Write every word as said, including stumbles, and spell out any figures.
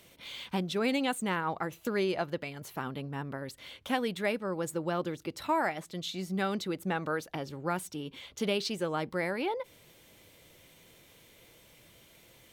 And joining us now are three of the band's founding members. Kelly Draper was the Welders' guitarist, and she's known to its members as Rusty. Today she's a librarian